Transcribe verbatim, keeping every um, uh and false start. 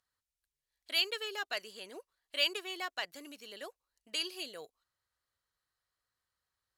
రెండువేల పదిహేను, రెండువేల పద్దెనిమిదిలలో ఢిల్లీలో